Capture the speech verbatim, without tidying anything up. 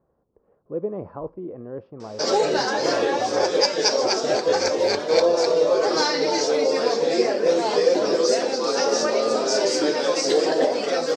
Living a healthy and nourishing life.